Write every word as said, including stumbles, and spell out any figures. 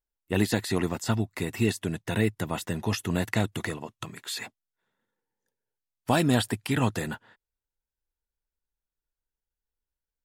ja lisäksi olivat savukkeet hiestynyttä reittä vasten kostuneet käyttökelvottomiksi. Vaimeasti kiroten